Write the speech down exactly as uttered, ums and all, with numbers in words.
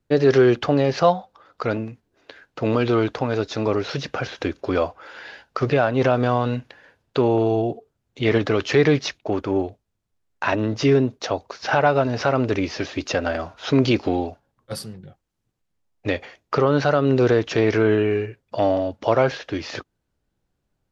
얘들을 통해서 그런 동물들을 통해서 증거를 수집할 수도 있고요. 그게 아니라면 또 예를 들어 죄를 짓고도 안 지은 척 살아가는 사람들이 있을 수 있잖아요. 숨기고. 맞습니다. 네. 그런 사람들의 죄를 어, 벌할 수도 있을